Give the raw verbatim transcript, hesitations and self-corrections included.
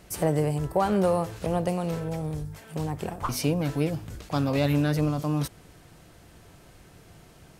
Sales de vez en cuando, yo no tengo ningún, ninguna clave. Y sí, me cuido. Cuando voy al gimnasio me lo tomo.